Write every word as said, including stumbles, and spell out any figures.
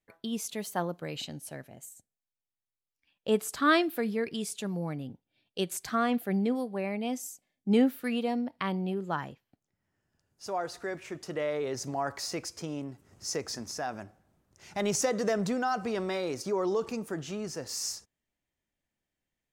Easter celebration service. It's time for your Easter morning. It's time for new awareness, new freedom, and new life. So our scripture today is Mark sixteen, six and seven. And he said to them, "Do not be amazed. You are looking for Jesus,